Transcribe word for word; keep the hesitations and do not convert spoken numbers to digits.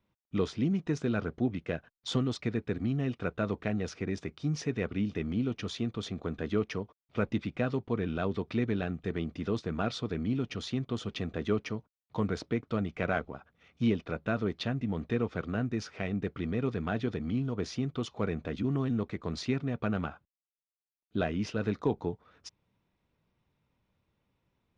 Los límites de la República son los que determina el Tratado Cañas-Jerez de quince de abril de mil ochocientos cincuenta y ocho, ratificado por el laudo Cleveland de veintidós de marzo de mil ochocientos ochenta y ocho, con respecto a Nicaragua, y el Tratado Echandy-Montero Fernández-Jaén de primero de mayo de mil novecientos cuarenta y uno en lo que concierne a Panamá. La isla del Coco